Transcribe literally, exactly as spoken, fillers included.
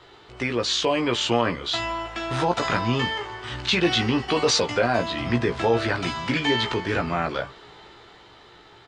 Tê-la só em meus sonhos. Volta pra mim, tira de mim toda a saudade e me devolve a alegria de poder amá-la.